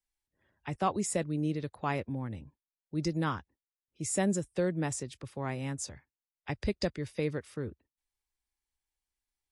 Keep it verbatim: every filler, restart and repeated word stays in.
I thought we said we needed a quiet morning. We did not. He sends a third message before I answer. I picked up your favorite fruit.